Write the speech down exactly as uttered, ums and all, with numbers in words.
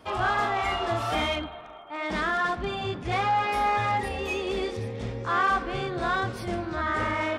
One and the same, and I'll be daddy's. I'll belong to my